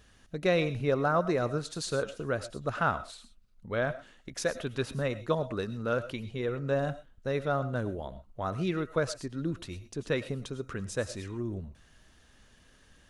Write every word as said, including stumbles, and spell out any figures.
Again he allowed the others to search the rest of the house, where, except a dismayed goblin lurking here and there, they found no one, while he requested Looty to take him to the princess's room.